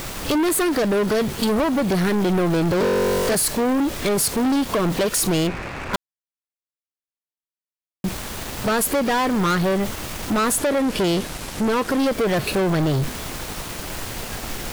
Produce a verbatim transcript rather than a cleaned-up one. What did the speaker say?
इन सां गॾोगॾु इहो बि ध्यानु ॾिनो वेंदो त स्कूल ऐं स्कूली कॉम्प्लेक्स में वास्तेदार माहिर मास्तरनि खे नौकरीअ ते रखियो वञे।